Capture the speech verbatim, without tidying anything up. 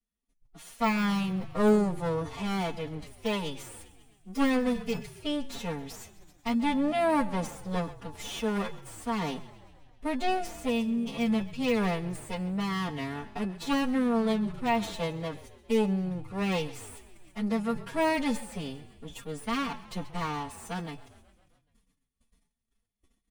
A fine oval head and face, delicate features, and a nervous look of short sight, producing in appearance and manner a general impression of thin grace and of a courtesy which was apt to pass unexpected.